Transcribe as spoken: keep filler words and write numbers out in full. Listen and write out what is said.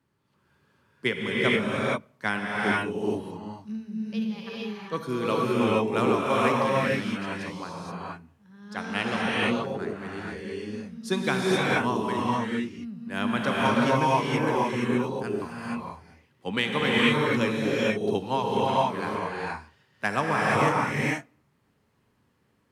เปรียบเหมือนกับการการปลูกเป็นไงคะก็คือเราปลูกแล้วเราก็ได้กินได้กินสองวันจากนั้นเราก็ได้ผลไปเรื่อยๆซึ่งการปลูกงอกไปเรื่อยๆนะมันจะพอกินไม่พอกินไม่พอกินไม่รู้ขั้นตอนผมเองก็ไม่เคยปลูกถั่วงอกอยู่ตลอดเวลาแต่ระหว่างนี้